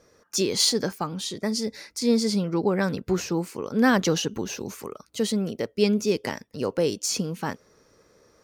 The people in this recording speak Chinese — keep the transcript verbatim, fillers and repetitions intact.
解释的方式，但是这件事情如果让你不舒服了，那就是不舒服了，就是你的边界感有被侵犯。